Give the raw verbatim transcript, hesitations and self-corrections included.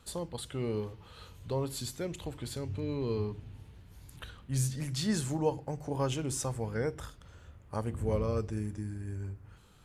Ça, parce que dans notre système, je trouve que c'est un peu... euh, ils, ils disent vouloir encourager le savoir-être avec, voilà, des, des,